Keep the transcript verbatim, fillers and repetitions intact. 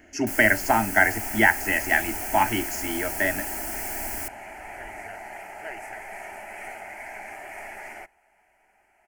supersankari jäksee siellä niitä pahiksi, joten